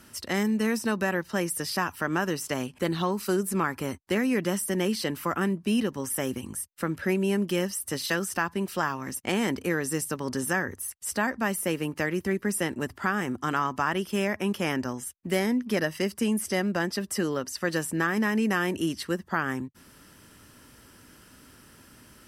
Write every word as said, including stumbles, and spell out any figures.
And there's no better place to shop for Mother's Day than Whole Foods Market. They're your destination for unbeatable savings. From premium gifts to show-stopping flowers and irresistible desserts. Start by saving thirty-three percent with Prime on all body care and candles. Then get a fifteen-stem bunch of tulips for just nine ninety-nine each with Prime.